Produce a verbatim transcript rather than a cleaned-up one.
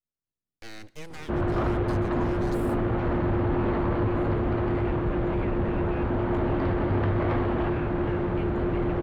And in that regard, as an artist,